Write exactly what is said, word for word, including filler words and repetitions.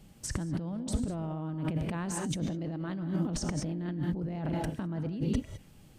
els cantons, però en aquest cas jo també demano als que tenen poder a Madrid